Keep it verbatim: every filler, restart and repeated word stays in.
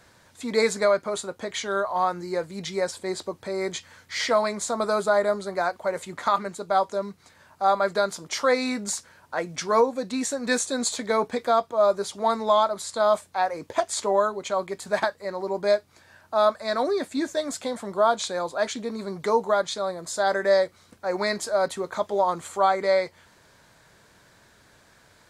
A few days ago I posted a picture on the uh, V G S Facebook page showing some of those items and got quite a few comments about them. Um, I've done some trades. I drove a decent distance to go pick up uh, this one lot of stuff at a pet store, which I'll get to that in a little bit. Um, and only a few things came from garage sales. I actually didn't even go garage selling on Saturday. I went uh, to a couple on Friday.